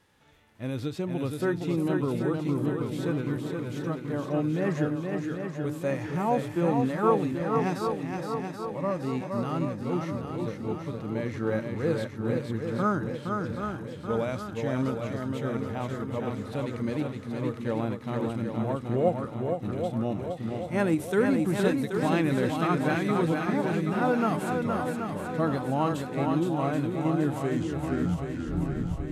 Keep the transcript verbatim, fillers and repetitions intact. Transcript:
And as assembled a thirteen-member working group of senators struck their own measure, with the House bill narrowly passing. What are the non-negotiables that will put the measure at risk when it returns? We'll ask the chairman of the Conservative House Republican Study Committee, North Carolina Congressman Mark Walker, in just a moment. And a thirty percent decline in their stock value was apparently not enough. Target launched a new line of in-your-face